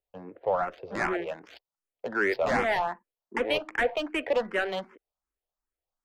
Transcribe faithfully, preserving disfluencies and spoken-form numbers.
and four ounces an yeah. audience. Agreed. So, yeah. yeah. I think I think they could have done this